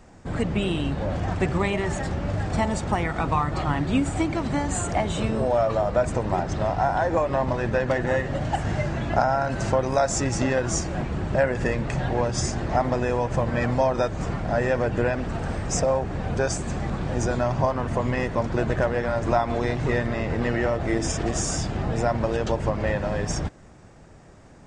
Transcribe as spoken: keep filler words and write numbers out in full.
Could be the greatest tennis player of our time. Do you think of this as you... Well, uh, that's too much. No? I, I go normally day by day, and for the last six years, everything was unbelievable for me, more than I ever dreamed. So just it's an honor for me to complete the career Grand Slam win here in, in New York. is is is unbelievable for me. You know, it's